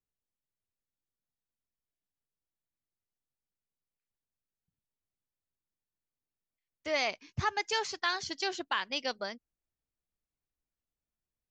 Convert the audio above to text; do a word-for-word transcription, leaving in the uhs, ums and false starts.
对，他们就是当时就是把那个门